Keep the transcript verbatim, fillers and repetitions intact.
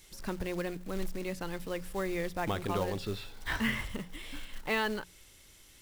company, Women's Media Center, for like four years back My in college. My condolences. And